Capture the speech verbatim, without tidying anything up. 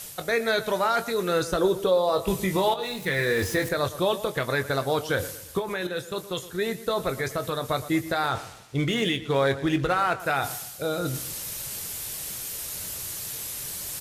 Ben trovati, un saluto a tutti voi che siete all'ascolto, che avrete la voce come il sottoscritto, perché è stata una partita in bilico, equilibrata, eh,